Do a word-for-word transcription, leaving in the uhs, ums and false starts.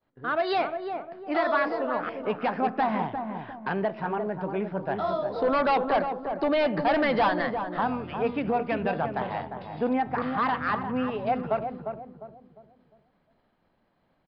हाँ भैया, इधर बात सुनो। एक क्या होता है, अंदर सामान में तकलीफ होता है। सुनो डॉक्टर, तुम्हें एक घर में जाना है। हम एक ही घर के अंदर जाता है। दुनिया का हर आदमी एक घर